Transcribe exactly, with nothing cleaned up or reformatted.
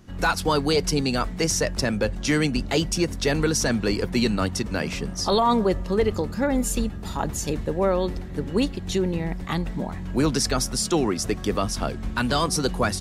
That's why we're teaming up this September during the eightieth General Assembly of the United Nations. Along with Political Currency, Pod Save the World, The Week Junior, and more. We'll discuss the stories that give us hope and answer the question,